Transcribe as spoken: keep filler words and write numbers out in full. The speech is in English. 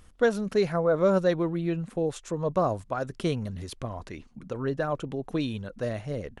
Presently, however, they were reinforced from above by the king and his party, with the redoubtable queen at their head.